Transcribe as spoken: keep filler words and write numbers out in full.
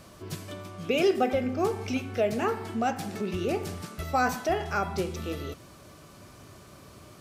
Bell button को click करना मत भूलिए फास्टर अपडेट के लिए।